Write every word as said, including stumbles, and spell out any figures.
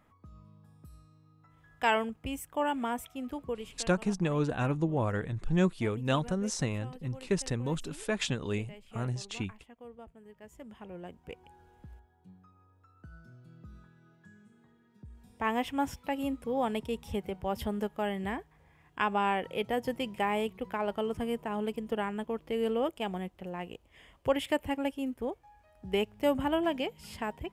Stuck his nose out of the water, and Pinocchio knelt on the sand and kissed him most affectionately on his cheek. পাঙাশ মাছটা কিন্তু অনেকেই খেতে পছন্দ করে না, আবার এটা যদি গায়ে একটু কালো কালো থাকে তাহলে কিন্তু রান্না করতে গেলেও কেমন একটা লাগে। পরিষ্কার থাকলে কিন্তু দেখতেও ভালো লাগে, সাথে